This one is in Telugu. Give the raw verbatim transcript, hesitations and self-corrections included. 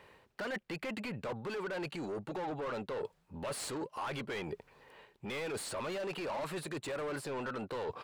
తన టికెట్కి డబ్బులు ఇవ్వడానికి ఒప్పుకోకపోవడంతో బస్సు ఆగిపోయింది. నేను సమయానికి ఆఫీసుకి చేరవలసి ఉండడంతో